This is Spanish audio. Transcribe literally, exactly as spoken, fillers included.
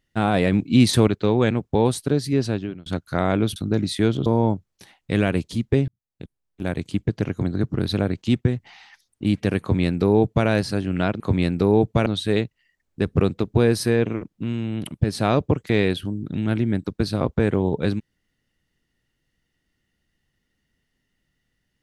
Ah, y, hay- y sobre todo, bueno, postres y desayunos. Acá los son deliciosos. O el arequipe, el arequipe, te recomiendo que pruebes el arequipe y te recomiendo para desayunar, recomiendo para, no sé, de pronto puede ser mm, pesado porque es un, un alimento pesado, pero es